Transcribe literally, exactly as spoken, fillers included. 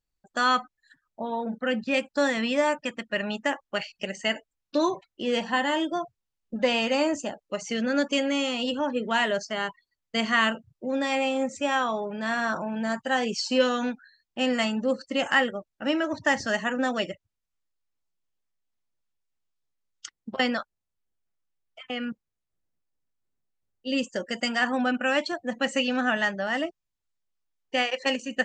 startup o un proyecto de vida que te permita pues crecer tú y dejar algo de herencia. Pues si uno no tiene hijos igual, o sea, dejar una herencia o una, una tradición en la industria, algo. A mí me gusta eso, dejar una huella. Bueno, em, listo, que tengas un buen provecho. Después seguimos hablando, ¿vale? Te felicito.